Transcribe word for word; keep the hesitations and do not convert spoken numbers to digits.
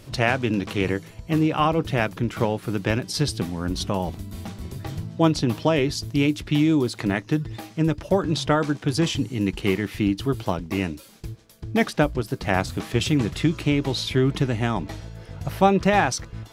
tab indicator, and the auto tab control for the Bennett system were installed. Once in place, the H P U was connected and the port and starboard position indicator feeds were plugged in. Next up was the task of fishing the two cables through to the helm. A fun task,